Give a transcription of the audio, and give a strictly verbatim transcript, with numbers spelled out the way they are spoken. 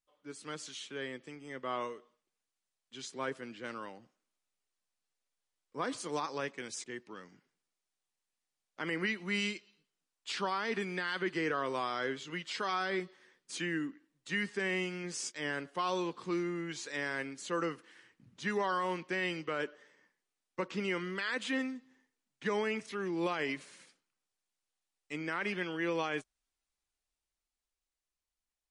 this message today and thinking about just life in general, life's a lot like an escape room. I mean, we, we try to navigate our lives. We try to do things and follow the clues and sort of do our own thing. But, but can you imagine going through life and not even realize